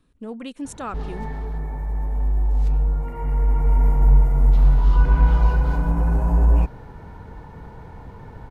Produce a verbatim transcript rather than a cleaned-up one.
Nobody can stop you.